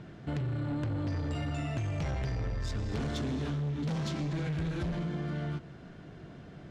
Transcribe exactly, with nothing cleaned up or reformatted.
像我这样拥挤的人，